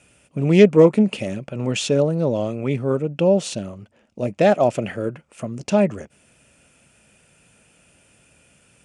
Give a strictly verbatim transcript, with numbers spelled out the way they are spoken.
When we had broken camp and were sailing along, we heard a dull sound, like that often heard from the tide rip.